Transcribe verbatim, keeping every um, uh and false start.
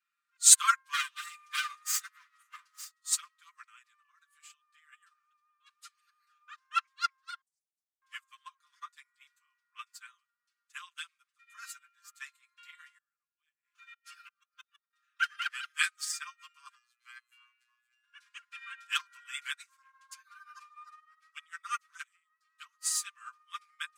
Start by laying down several quilts soaked overnight in artificial deer urine. If the local hunting depot runs out, tell them that the president is taking deer urine away. And then sell the bottles back for a profit. They'll believe anything. When you're not ready, don't simmer one methyl